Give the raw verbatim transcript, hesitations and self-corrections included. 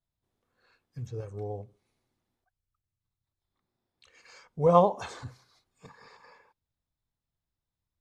into that role? Well,